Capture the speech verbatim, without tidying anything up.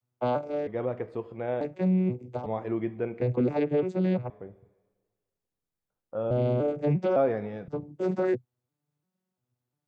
جابها كانت سخنة، كان طعمها حلو جدًا، كان كل حاجة فيها مثالية حرفيًا. آآ أنت يعني طَب أنت إيه